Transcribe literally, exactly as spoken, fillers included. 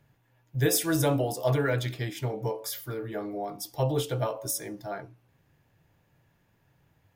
This resembles other educational books for young ones published about the same time.